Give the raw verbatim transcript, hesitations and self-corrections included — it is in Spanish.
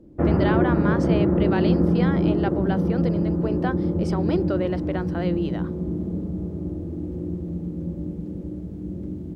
Tendrá ahora más eh, prevalencia en la población teniendo en cuenta ese aumento de la esperanza de vida.